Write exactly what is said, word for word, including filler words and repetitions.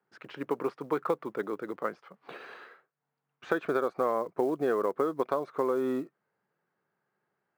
czyli po prostu bojkotu tego, tego państwa. Przejdźmy teraz na południe Europy, bo tam z kolei